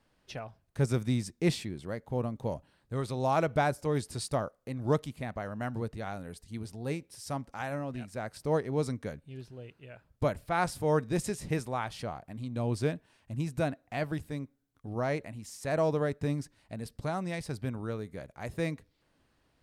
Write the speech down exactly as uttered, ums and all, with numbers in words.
Chill. Because of these issues, right? Quote unquote. There was a lot of bad stories to start in rookie camp. I remember with the Islanders, he was late to some. I don't know the yeah. exact story. It wasn't good. He was late, yeah. But fast forward, this is his last shot, and he knows it, and he's done everything right, and he said all the right things, and his play on the ice has been really good. I think